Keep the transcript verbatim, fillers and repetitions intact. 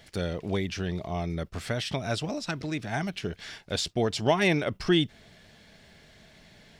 uh, wagering on uh, professional as well as, I believe, amateur uh, sports. Ryan Preet.